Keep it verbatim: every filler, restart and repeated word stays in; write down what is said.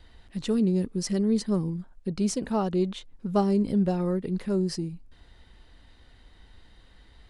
Adjoining it was Henry's home, a decent cottage, vine-embowered and cozy.